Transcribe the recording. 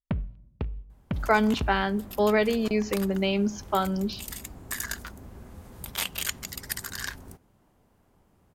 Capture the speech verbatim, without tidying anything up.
Grunge band, already using the name Sponge.